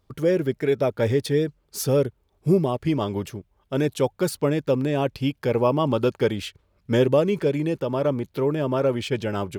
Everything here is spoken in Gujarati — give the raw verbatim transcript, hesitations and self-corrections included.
ફૂટવેર વિક્રેતા કહે છે, સર, હું માફી માંગુ છું અને ચોક્કસપણે તમને આ ઠીક કરવામાં મદદ કરીશ. મહેરબાની કરીને તમારા મિત્રોને અમારા વિશે જણાવજો.